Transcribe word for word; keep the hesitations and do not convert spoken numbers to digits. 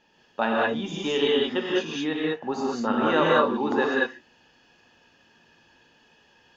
Beim diesjährigen Krippenspiel mussten Maria und Josef